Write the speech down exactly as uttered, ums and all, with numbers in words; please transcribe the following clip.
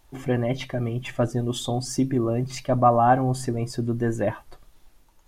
freneticamente fazendo sons sibilantes que abalaram o silêncio do deserto.